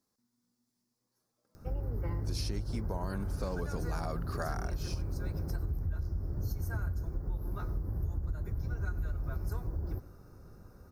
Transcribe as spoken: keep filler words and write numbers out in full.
The shaky barn fell with a loud crash.